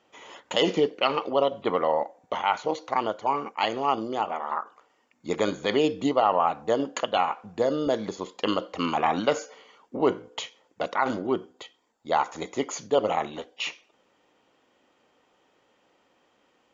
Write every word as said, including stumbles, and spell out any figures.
ከኢትዮጵያ ወረድ ብሎ በሀያ ሦስት ዓመቷ አይኗ የሚያበራ የገንዘቤ ዲባባ ደም ቅዳ ደም መልስ ውስጥ የምትመላለስ ውድ በጣም ውድ የአትሌቲክስ ደብራለች።